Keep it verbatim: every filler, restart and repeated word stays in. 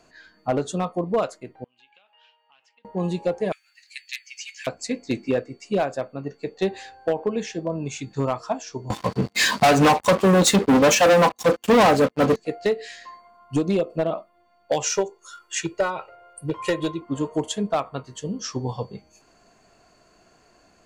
আলোচনা করব আজকের পঞ্জিকা। আজকের পঞ্জিকাতে আপনাদের ক্ষেত্রে তিথি থাকছে তৃতীয়া তিথি। আজ আপনাদের ক্ষেত্রে পটলের সেবন নিষিদ্ধ রাখা শুভ হবে। আজ নক্ষত্র রয়েছে পূর্বাষাঢ়া নক্ষত্র। আজ আপনাদের ক্ষেত্রে যদি আপনারা অশোক সীতা বৃক্ষের যদি পুজো করছেন তা আপনাদের জন্য শুভ হবে।